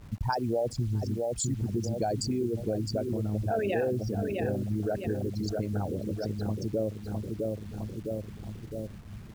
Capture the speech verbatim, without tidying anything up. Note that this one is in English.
Patty Walters is a super busy guy too with what he's got going on with that. Oh yeah, and oh yeah. The new record that just came out with a month ago, a month ago, a month ago, a month ago.